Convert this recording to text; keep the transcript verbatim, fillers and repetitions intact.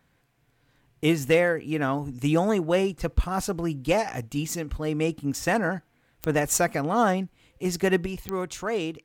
Is there, you know, the only way to possibly get a decent playmaking center for that second line is going to be through a trade,